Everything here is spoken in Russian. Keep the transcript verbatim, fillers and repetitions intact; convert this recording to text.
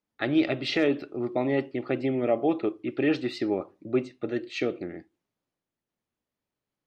Они обещают выполнять необходимую работу и, прежде всего, быть подотчетными.